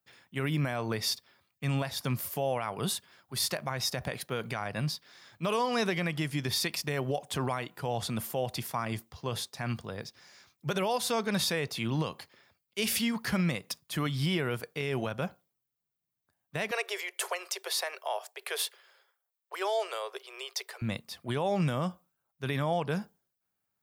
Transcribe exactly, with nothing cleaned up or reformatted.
your email list in less than four hours with step-by-step expert guidance. Not only are they going to give you the six-day What to Write course and the forty-five plus templates, but they're also going to say to you, look, if you commit to a year of Aweber, they're going to give you twenty percent off, because we all know that you need to commit. We all know that in order